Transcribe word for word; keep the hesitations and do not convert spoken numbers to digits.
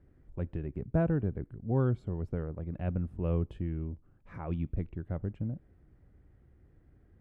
Like, did it get better? Did it get worse? Or was there like an ebb and flow to how you picked your coverage in it?